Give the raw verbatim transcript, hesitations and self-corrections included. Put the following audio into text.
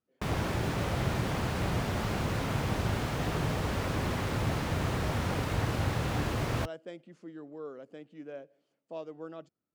I thank you for your word. I thank you that, Father, we're not